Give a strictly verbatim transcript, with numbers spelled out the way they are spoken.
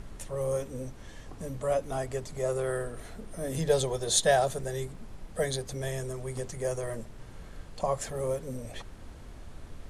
through it, and then Brett and I get together. He does it with his staff, and then he brings it to me, and then we get together and talk through it. And